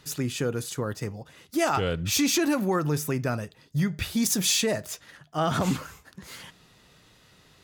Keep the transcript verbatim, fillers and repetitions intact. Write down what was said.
showed us to our table. Yeah, Good. She should have wordlessly done it. You piece of shit. Um,